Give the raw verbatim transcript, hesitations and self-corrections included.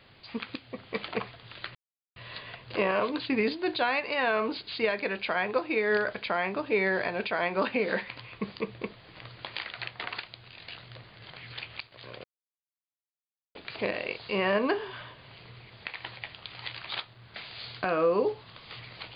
M. See, these are the giant M's. See, I get a triangle here, a triangle here, and a triangle here. Okay, N. O.